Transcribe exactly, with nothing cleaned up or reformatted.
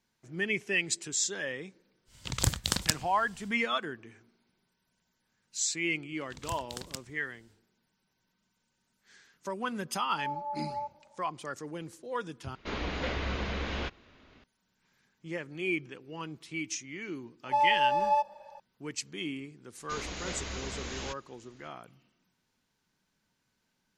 Many things to say, and hard to be uttered, seeing ye are dull of hearing. For when the time, for, I'm sorry, for when for the time, ye have need that one teach you again, which be the first principles of the oracles of God.